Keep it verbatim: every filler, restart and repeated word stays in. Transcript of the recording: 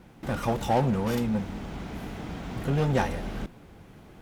แต่เขาท้องอยู่นะเว้ยมันก็เรื่องใหญ่อะ